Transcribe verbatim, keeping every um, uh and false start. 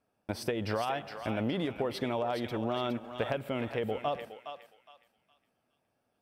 Stay dry, and the media port is going to allow you to run the headphone cable up